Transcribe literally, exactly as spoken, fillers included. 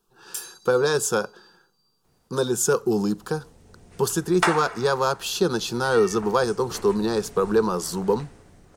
Появляется на лице улыбка. После третьего я вообще начинаю забывать о том, что у меня есть проблема с зубом.